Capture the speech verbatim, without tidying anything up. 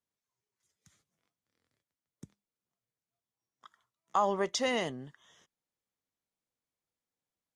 I'll return.